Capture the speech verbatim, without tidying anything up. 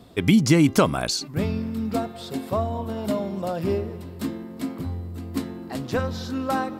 B J Thomas. Raindrops are falling on my head, and just like